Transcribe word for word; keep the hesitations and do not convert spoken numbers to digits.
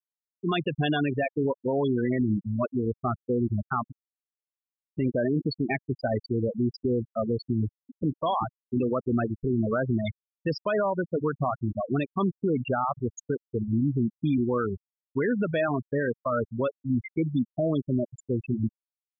It might depend on exactly what role you're in and, and what your responsibilities and accomplishments. I think an interesting exercise here that we give our listeners some thought into what they might be putting in their resume. Despite all this that we're talking about, when it comes to a job description and using key words, where's the balance there as far as what you should be pulling from that description